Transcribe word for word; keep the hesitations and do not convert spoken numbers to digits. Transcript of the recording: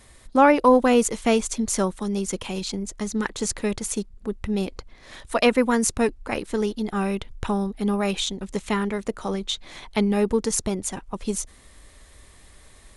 Laurie always effaced himself on these occasions as much as courtesy would permit, for everyone spoke gratefully in ode, poem, and oration of the founder of the college and noble dispenser of his